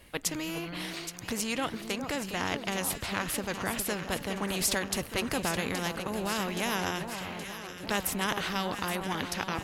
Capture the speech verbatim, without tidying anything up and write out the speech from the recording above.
to me, because you don't think of that as passive aggressive, but then when you start to think about it, you're like, oh wow, yeah, that's not how I want to operate.